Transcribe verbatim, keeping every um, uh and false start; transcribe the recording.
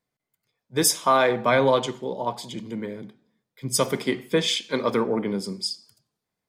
This high biological oxygen demand can suffocate fish and other organisms.